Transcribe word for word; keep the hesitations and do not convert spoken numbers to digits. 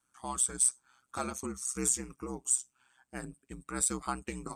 horses, colorful Frisian cloaks, and impressive hunting dogs.